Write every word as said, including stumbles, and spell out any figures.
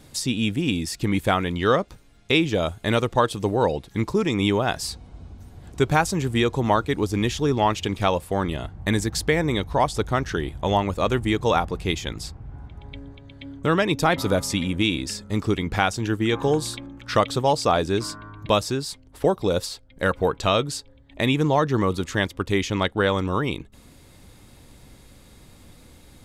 C E Vs can be found in Europe, Asia, and other parts of the world, including the U S. The passenger vehicle market was initially launched in California and is expanding across the country along with other vehicle applications. There are many types of F C E Vs, including passenger vehicles, trucks of all sizes, buses, forklifts, airport tugs, and even larger modes of transportation like rail and marine.